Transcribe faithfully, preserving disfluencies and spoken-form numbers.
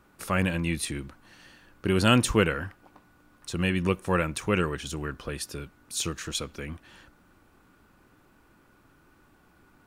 find it on YouTube. But it was on Twitter. So maybe look for it on Twitter, which is a weird place to search for something.